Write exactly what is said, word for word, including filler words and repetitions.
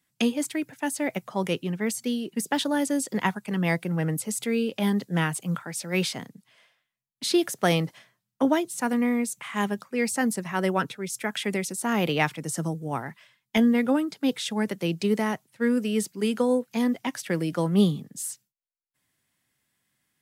a history professor at Colgate University who specializes in African American women's history and mass incarceration. She explained, white Southerners have a clear sense of how they want to restructure their society after the Civil War, and they're going to make sure that they do that through these legal and extra-legal means.